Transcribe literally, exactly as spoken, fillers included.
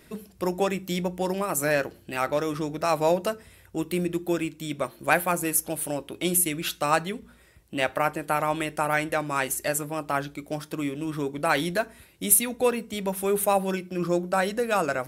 pro Coritiba por um a zero, né? Agora é o jogo da volta. O time do Coritiba vai fazer esse confronto em seu estádio, né, para tentar aumentar ainda mais essa vantagem que construiu no jogo da ida. E se o Coritiba foi o favorito no jogo da ida, galera,